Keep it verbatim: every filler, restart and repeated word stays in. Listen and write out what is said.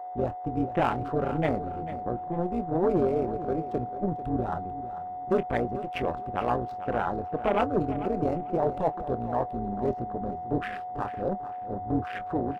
le attività, i fornelli di qualcuno di voi e le tradizioni culturali del paese che ci ospita, l'Australia. Sto parlando degli ingredienti autoctoni noti in inglese come bush tucker o bush food,